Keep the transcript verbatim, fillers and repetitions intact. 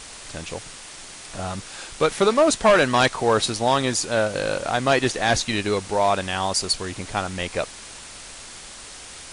potential. Um, but for the most part in my course, as long as uh, I might just ask you to do a broad analysis where you can kind of make up